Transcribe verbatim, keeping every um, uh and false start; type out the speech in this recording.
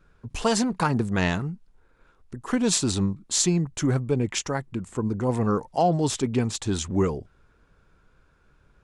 A pleasant kind of man. The criticism seemed to have been extracted from the governor almost against his will.